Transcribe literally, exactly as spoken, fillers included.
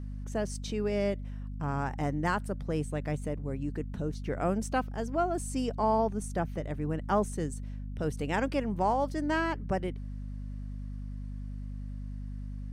access to it. Uh, and that's a place, like I said, where you could post your own stuff as well as see all the stuff that everyone else is posting. I don't get involved in that, but it